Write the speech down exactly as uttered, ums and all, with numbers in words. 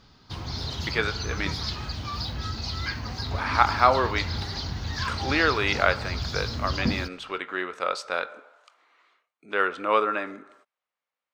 Because, I mean, how, how are we, clearly I think that Arminians would agree with us that there is no other name